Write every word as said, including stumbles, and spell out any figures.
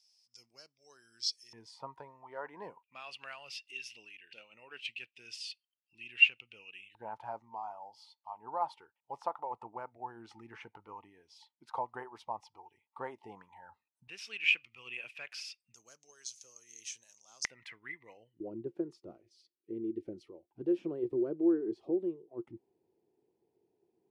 the Web Warriors is something we already knew. Miles Morales is the leader. So in order to get this leadership ability, you're going to have to have Miles on your roster. Let's talk about what the Web Warriors leadership ability is. It's called Great Responsibility. Great theming here. This leadership ability affects the Web Warriors affiliation and allows them to re-roll one defense dice, any defense roll. Additionally, if a Web Warrior is holding or con-